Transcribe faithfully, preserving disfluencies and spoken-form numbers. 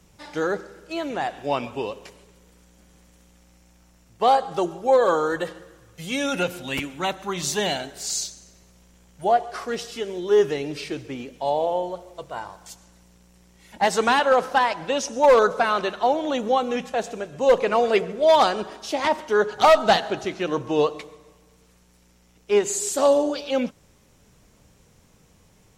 in that one book. But the Word beautifully represents what Christian living should be all about. As a matter of fact, this Word found in only one New Testament book and only one chapter of that particular book is so important